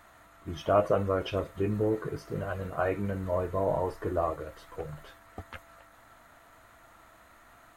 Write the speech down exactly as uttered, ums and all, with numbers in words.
Die Staatsanwaltschaft Limburg ist in einen eigenen Neubau ausgelagert.